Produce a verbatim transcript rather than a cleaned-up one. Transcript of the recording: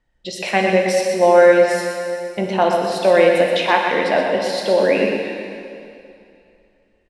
just kind of explores and tells the story. It's like chapters of this story.